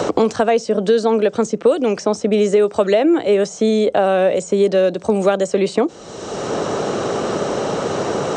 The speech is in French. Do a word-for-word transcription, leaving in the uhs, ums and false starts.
On travaille sur deux angles principaux, donc sensibiliser aux problèmes et aussi euh, essayer de, de promouvoir des solutions.